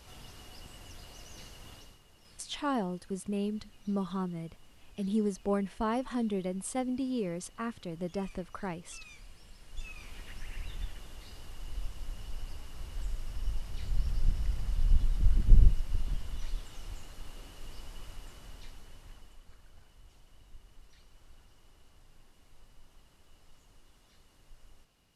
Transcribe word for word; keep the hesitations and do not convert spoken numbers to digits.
This child was named Muhammad, and he was born five hundred seventy years after the death of Christ.